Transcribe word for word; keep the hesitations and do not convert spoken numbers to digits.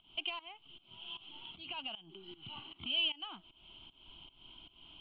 क्या है? टीकाकरण, यही है ना।